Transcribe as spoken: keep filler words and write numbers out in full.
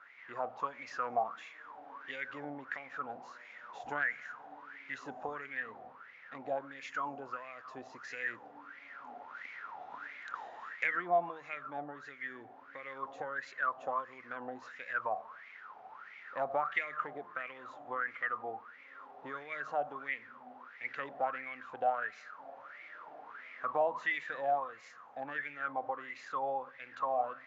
You have taught me so much. You have given me confidence, strength. You supported me and gave me a strong desire to succeed. Everyone will have memories of you, but I will cherish our childhood memories forever. Our backyard cricket battles were incredible. You always had to win and keep batting on for days. I bowled to you for hours, and even though my body is sore and tired,